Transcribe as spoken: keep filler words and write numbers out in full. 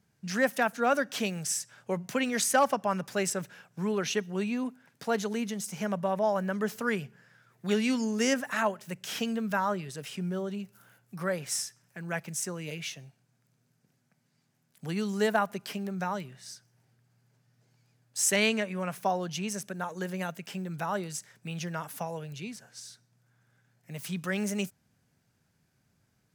drift after other kings or putting yourself up on the place of rulership? Will you pledge allegiance to him above all? And number three, will you live out the kingdom values of humility, grace, and reconciliation? Will you live out the kingdom values? Saying that you want to follow Jesus but not living out the kingdom values means you're not following Jesus. And if he brings anything